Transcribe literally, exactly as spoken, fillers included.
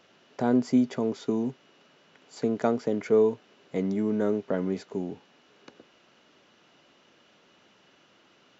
Tan Si Chong Su Sengkang Central and Yu Neng Primary School